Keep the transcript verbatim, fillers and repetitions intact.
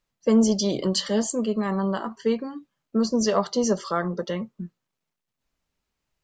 Wenn Sie die Interessen gegeneinander abwägen, müssen Sie auch diese Fragen bedenken.